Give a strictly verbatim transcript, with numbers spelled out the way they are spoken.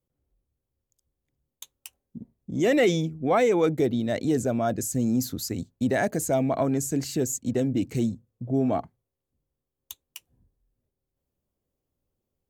Yanayi wayewar gari na iya zama da sanyi sosai idan aka samu ma'aunin Celsius idan bai kai goma.